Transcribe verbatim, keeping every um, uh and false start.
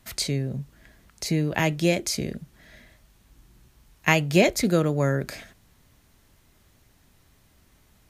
to, to, I get to, I get to go to work